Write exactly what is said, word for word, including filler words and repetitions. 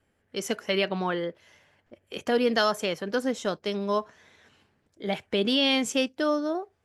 Eso sería como el... Está orientado hacia eso. Entonces yo tengo la experiencia y todo,